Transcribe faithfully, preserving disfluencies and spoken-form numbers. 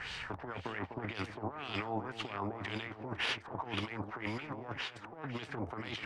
for cooperation against Iran. All this while major nations, so-called mainstream media, spread misinformation